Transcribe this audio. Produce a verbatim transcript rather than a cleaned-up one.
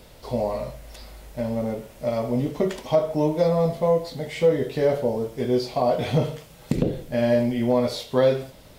corner. And I'm gonna, uh, when you put hot glue gun on, folks, make sure you're careful. It, it is hot. And you want to spread